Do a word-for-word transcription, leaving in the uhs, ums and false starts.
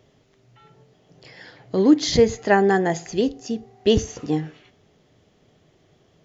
Лучшая страна на свете песня.